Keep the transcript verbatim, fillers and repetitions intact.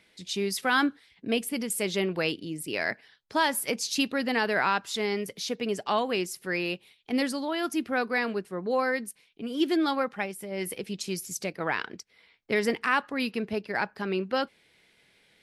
to choose from, makes the decision way easier. Plus, it's cheaper than other options, shipping is always free, and there's a loyalty program with rewards and even lower prices if you choose to stick around. There's an app where you can pick your upcoming book.